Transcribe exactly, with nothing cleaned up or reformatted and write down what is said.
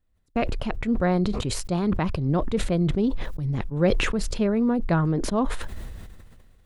Expect Captain Brandon to stand back and not defend me when that wretch was tearing my garments off?